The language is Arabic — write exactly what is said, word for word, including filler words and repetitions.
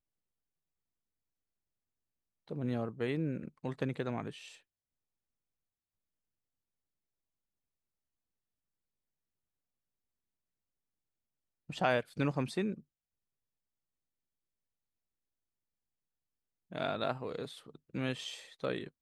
تمانية وأربعين، قول تاني كده معلش. مش عارف، اتنين وخمسين. يا لهوي اسود، مش طيب.